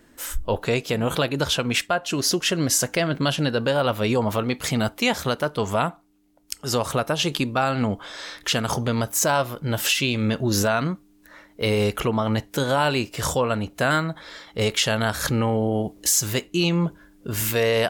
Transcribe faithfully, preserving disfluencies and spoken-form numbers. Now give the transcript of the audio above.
אוקיי, כי אני הולך להגיד עכשיו משפט שהוא סוג של מסכם את מה שנדבר עליו היום, אבל מבחינתי החלטה טובה, זו החלטה שקיבלנו כשאנחנו במצב נפשי מאוזן, כלומר ניטרלי ככל הניתן, כשאנחנו שבעים